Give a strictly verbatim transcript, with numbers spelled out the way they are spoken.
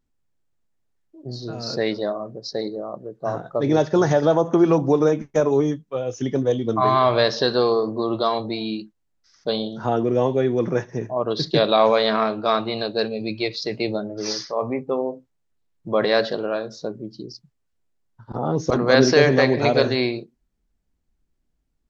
जी, अ, सही जवाब है, सही जवाब है, तो हाँ, आपका लेकिन आजकल ना बिल्कुल। हैदराबाद को भी लोग बोल रहे हैं कि यार वही सिलिकॉन वैली बन रही हाँ, है। वैसे तो गुड़गांव भी कहीं, हाँ, गुड़गांव का भी बोल रहे और उसके हैं। अलावा यहाँ गांधीनगर में भी गिफ्ट सिटी बन रही है, तो अभी तो बढ़िया चल रहा है सभी चीज। हाँ, पर सब वैसे अमेरिका से नाम उठा रहे टेक्निकली हैं।